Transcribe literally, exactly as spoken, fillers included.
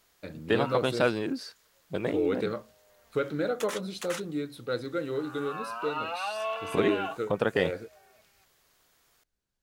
É, de teve uma Copa nos Estados Unidos? Eu nem foi, teve... foi a primeira Copa nos Estados Unidos. O Brasil ganhou e ganhou nos pênaltis. Foi? Contra quem? É...